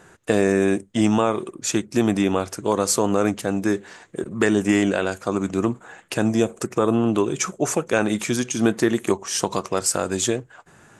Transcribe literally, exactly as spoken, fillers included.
e, imar şekli mi diyeyim artık, orası onların kendi e, belediye ile alakalı bir durum. Kendi yaptıklarının dolayı çok ufak, yani iki yüz üç yüz metrelik yokuş sokaklar sadece.